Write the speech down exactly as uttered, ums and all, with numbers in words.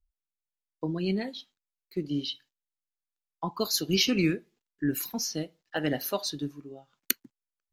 Au Moyen Âge, que dis-je ? Encore sous Richelieu, le français avait la force de vouloir.